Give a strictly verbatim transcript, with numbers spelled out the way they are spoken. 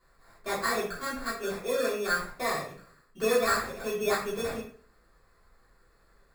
that I in contact with Aaron last day, though that it could be acquisition